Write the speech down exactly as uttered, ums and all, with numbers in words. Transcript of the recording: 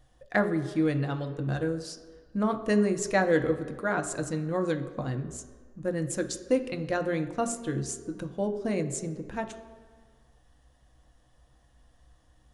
Every hue enameled the meadows, not thinly scattered over the grass as in northern climes, but in such thick and gathering clusters that the whole plain seemed a patchwork